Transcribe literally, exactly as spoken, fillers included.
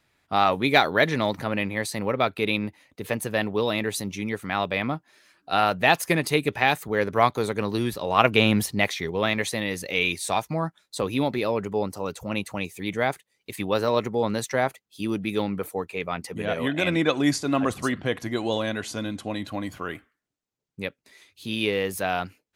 Uh, we got Reginald coming in here saying, what about getting defensive end Will Anderson Junior from Alabama? Uh, that's going to take a path where the Broncos are going to lose a lot of games next year. Will Anderson is a sophomore, so he won't be eligible until the twenty twenty-three draft. If he was eligible in this draft, he would be going before Kayvon Thibodeau. Yeah, you're going to need at least a number three pick to get Will Anderson in twenty twenty-three. Yep. He is uh,